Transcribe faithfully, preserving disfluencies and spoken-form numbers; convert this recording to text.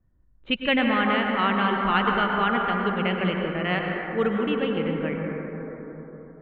சிக்கனமான ஆனால் பாதுகாப்பான தங்குமிடங்களை தொடர ஒரு முடிவை எடுங்கள்.